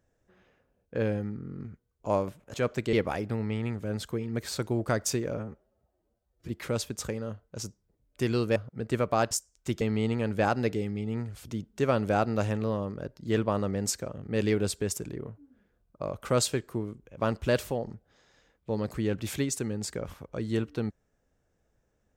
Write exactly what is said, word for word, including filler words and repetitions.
Øhm, og job, der gav bare ikke nogen mening, hvordan skulle en med så gode karakterer blive CrossFit-træner. Altså, det lød værd, men det var bare, det gav mening, og en verden, der gav mening, fordi det var en verden, der handlede om at hjælpe andre mennesker med at leve deres bedste liv. Og CrossFit kunne, var en platform, hvor man kunne hjælpe de fleste mennesker og hjælpe dem